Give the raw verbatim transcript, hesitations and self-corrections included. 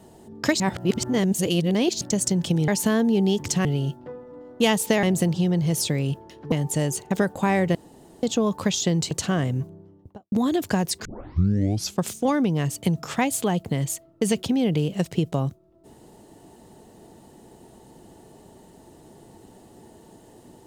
Distant community are some unique time. Yes, there are times in human history advances have required an individual Christian to time, but one of God's rules for forming us in Christ likeness is a community of people.